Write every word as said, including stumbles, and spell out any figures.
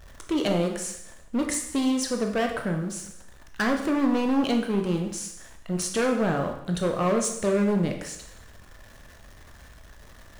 the eggs, mix these with the breadcrumbs, add the remaining ingredients, and stir well until all is thoroughly mixed.